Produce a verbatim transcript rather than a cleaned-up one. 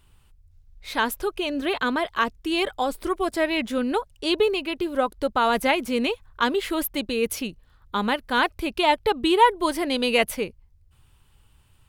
স্বাস্থ্যকেন্দ্রে আমার আত্মীয়ের অস্ত্রোপচারের জন্য এবি নেগেটিভ রক্ত পাওয়া যায় জেনে আমি স্বস্তি পেয়েছি। আমার কাঁধ থেকে একটা বিরাট বোঝা নেমে গেছে।